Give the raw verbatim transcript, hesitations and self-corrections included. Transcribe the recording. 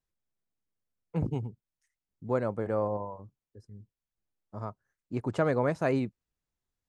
Bueno, pero... decime. Ajá. Y escuchame, ¿comés ahí?